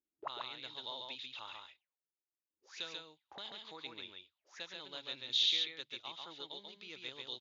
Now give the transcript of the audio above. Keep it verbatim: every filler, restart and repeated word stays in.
pie in the halal beef pie. So, plan accordingly. seven eleven has shared that the offer will only be available